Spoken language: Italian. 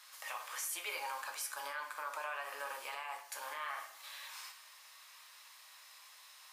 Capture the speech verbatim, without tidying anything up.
Però è possibile che non capisco neanche una parola del loro dialetto, non è?